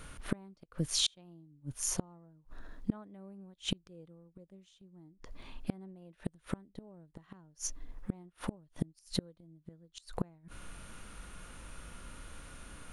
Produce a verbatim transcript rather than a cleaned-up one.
frantic with shame, with sorrow, not knowing what she did or whither she went, Anna made for the front door of the house, ran forth and stood in the village square.